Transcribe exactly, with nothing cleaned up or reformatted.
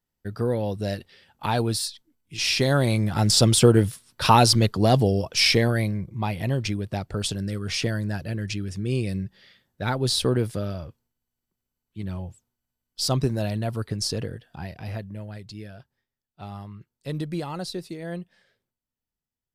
a girl that I was sharing on some sort of cosmic level, sharing my energy with that person, and they were sharing that energy with me. And that was sort of a, you know, something that I never considered. I, I had no idea. Um, and to be honest with you, Aaron,